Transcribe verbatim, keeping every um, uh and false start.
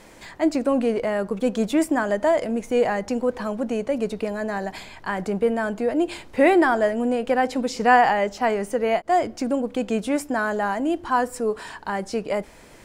Anjikton gubye gejus nala da mixe tingko thangbu di ta geju kenga nala dimpen nang tu ani phe nala ngune kera chumbu shira chayo sere ta jikdong gubye gejus nala ani phasu jik